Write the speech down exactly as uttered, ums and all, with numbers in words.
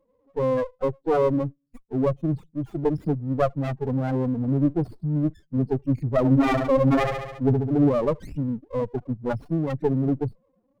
o tom, jakým způsobem se dívat na pronájem nemovitostí. Mě totiž zajímá, jestli je lepší, pokud vlastní nějaké nemovitosti